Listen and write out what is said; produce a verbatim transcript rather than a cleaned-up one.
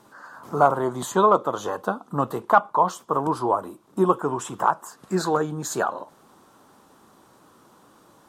La reedició de la targeta no té cap cost per a l'usuari i la caducitat és la inicial.